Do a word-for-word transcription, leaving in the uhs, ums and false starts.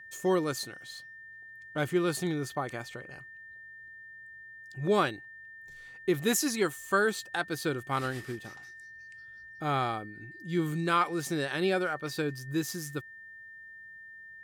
for listeners, if you're listening to this podcast right now. One, if this is your first episode of Pondering Futon, um, you've not listened to any other episodes, this is the